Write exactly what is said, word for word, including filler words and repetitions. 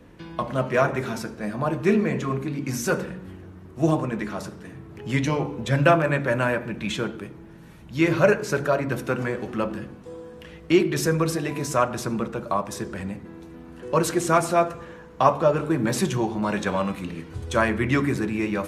अपना प्यार दिखा सकते हैं, हमारे दिल में जो उनके लिए इज्जत है वो हम उन्हें दिखा सकते हैं। ये जो झंडा मैंने पहना है अपने टी शर्ट पे, ये हर सरकारी दफ्तर में उपलब्ध है। एक दिसंबर से लेकर सात दिसंबर तक आप इसे पहने, और इसके साथ साथ आपका अगर कोई मैसेज हो हमारे जवानों के लिए, चाहे वीडियो के जरिए या